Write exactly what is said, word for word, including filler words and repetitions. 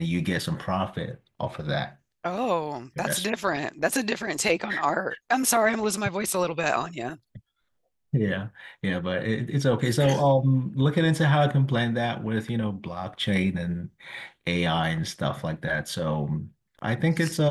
and you get some profit off of that. Oh, that's That's different. That's a different take on art. I'm sorry, I'm losing my voice a little bit, Anya. yeah, yeah, but it, it's okay. So um looking into how I can blend that with, you know, blockchain and A I and stuff like that. So I think it's